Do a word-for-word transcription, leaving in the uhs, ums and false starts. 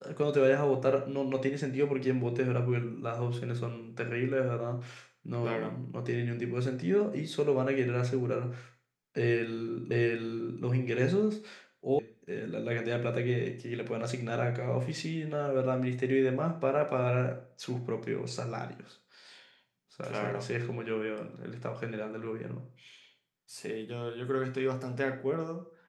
cuando te vayas a votar, no, no tiene sentido por quién votes, ¿verdad? Porque las opciones son terribles, ¿verdad? No, Claro. no tiene ningún tipo de sentido y solo van a querer asegurar el, el- los ingresos o eh, la, la cantidad de plata que, que le puedan asignar a cada oficina, ¿verdad? Ministerio y demás para pagar sus propios salarios. O sea, así así Claro. es como yo veo el, el estado general del gobierno. Sí, yo, yo creo que estoy bastante de acuerdo.